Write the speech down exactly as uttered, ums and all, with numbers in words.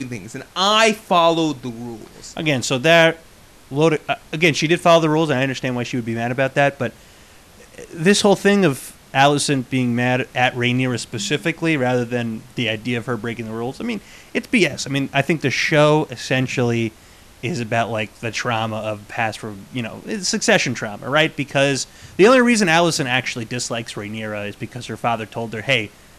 things, and I followed the rules. Again, so that loaded. Uh, again, she did follow the rules, and I understand why she would be mad about that. But this whole thing of Alicent being mad at Rhaenyra specifically, rather than the idea of her breaking the rules, I mean, it's B S. I mean, I think the show essentially is about like the trauma of past, for you know, it's succession trauma, right? Because the only reason Alicent actually dislikes Rhaenyra is because her father told her, "Hey,